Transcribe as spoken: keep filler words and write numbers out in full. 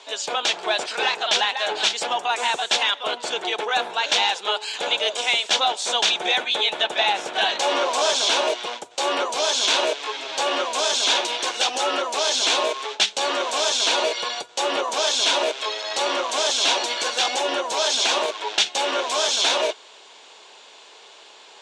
This from the crest, blacker, blacker. You smoke like half a tamper, took your breath like asthma. Nigga came close, so we bury in the bastard. On the run, on the run, on the run, cause I'm on the run, on the run, on the run, on the run, cause I'm on the run, on the run.